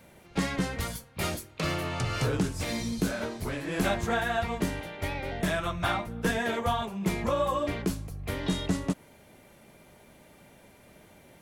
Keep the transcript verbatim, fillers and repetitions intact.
Well, it seems that when I travel and I'm out there on the road,